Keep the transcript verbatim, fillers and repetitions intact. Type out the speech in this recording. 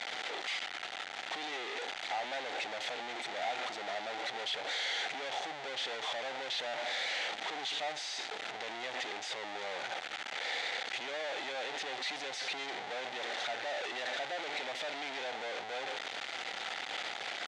کل عمل که نفر میکنه هر کدوم عمل که باشه یا خوب باشه یا خراب باشه کلش پس به نیت انسان میآید. یا یا ایت یک چیز است که باید یک قدم یک قدم که نفر میگیره باید